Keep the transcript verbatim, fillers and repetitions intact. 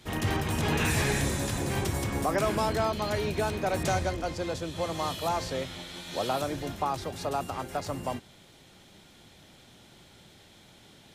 Magandang umaga mga igan, karagdagang kanselasyon po ng mga klase. Wala na rin pong pasok sa lahat ng antas ng pamilya.